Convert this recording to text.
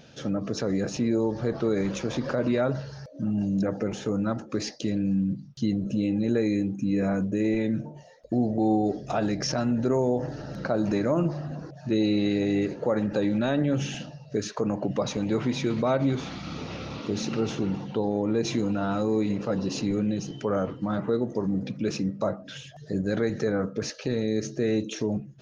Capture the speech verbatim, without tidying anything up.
La persona pues había sido objeto de hecho sicarial. La persona pues quien, quien tiene la identidad de Hugo Alexandro Calderón, de cuarenta y un años, pues con ocupación de oficios varios, pues resultó lesionado y fallecido en ese, por arma de fuego por múltiples impactos. Es de reiterar pues que este hecho